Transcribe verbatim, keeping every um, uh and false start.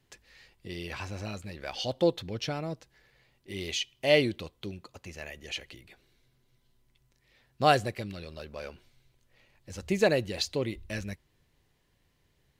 száznegyvenhatot, bocsánat, és eljutottunk a tizenegyesekig. Na, ez nekem nagyon nagy bajom. Ez a tizenegyes sztori, ez nekem